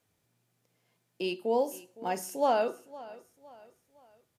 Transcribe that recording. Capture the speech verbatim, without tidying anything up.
equals my slope